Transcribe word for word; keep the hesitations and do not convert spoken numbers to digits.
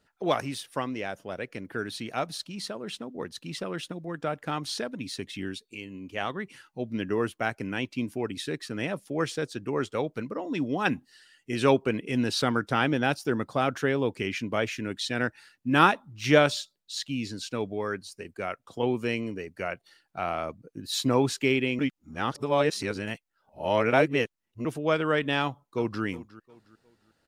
Well, he's from The Athletic and courtesy of Ski Cellar Snowboard. ski cellar snowboard dot com, seventy-six years in Calgary. Opened the doors back in nineteen forty-six, and they have four sets of doors to open, but only one is open in the summertime, and that's their McLeod Trail location by Chinook Center. Not just skis and snowboards. They've got clothing. They've got uh, snow skating. Beautiful weather right now. Go dream.